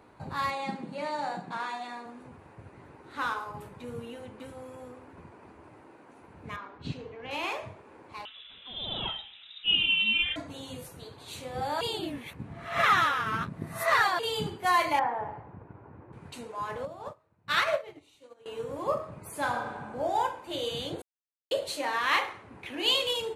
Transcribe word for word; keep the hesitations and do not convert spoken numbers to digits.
I am here, I am. How do you do? Now children, have these pictures. Ha! Green color. Tomorrow I will show you some more things which are green in